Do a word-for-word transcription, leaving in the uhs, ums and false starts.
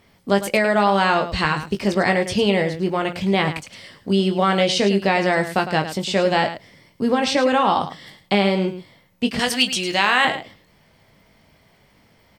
let's air it all out path, because we're entertainers. We want to connect. We want to show you guys our fuck ups and show that we want to show it all. And because we do that,